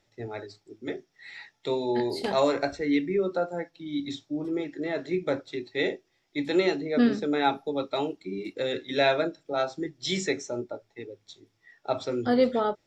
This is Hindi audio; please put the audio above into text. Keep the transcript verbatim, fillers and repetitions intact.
थे हमारे स्कूल में। तो अच्छा। और अच्छा ये भी होता था कि स्कूल में इतने अधिक बच्चे थे, इतने अधिक, अब जैसे हम्म। मैं आपको बताऊं कि इलेवेंथ क्लास में जी सेक्शन तक थे बच्चे, आप अरे समझिए। बाप